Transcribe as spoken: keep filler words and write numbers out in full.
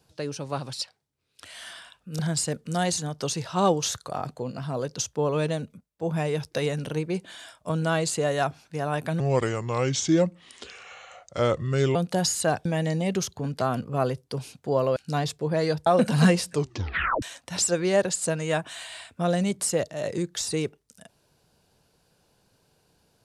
johtajuus on vahvassa? Onhan se naisena tosi hauskaa, kun hallituspuolueiden puheenjohtajien rivi on naisia ja vielä aika nuoria naisia. Meillä on tässä meidän eduskuntaan valittu puolue naispuheenjohtaja Hautala istuu tässä vieressäni ja mä olen itse yksi